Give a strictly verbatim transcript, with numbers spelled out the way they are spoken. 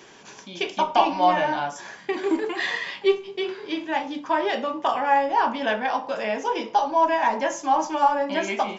he he talk more than us. if if if like he quiet don't talk right then I'll be like very awkward eh so he talk more then I just smile smile then just talk